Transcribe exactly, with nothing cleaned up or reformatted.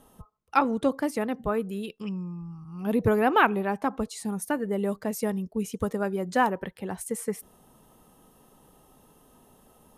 avuto occasione poi di, mhmm, riprogrammarlo. In realtà poi ci sono state delle occasioni in cui si poteva viaggiare perché la stessa es